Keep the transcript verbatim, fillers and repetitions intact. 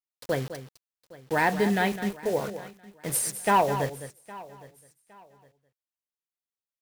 plate, grabbed a knife and fork, and scowled at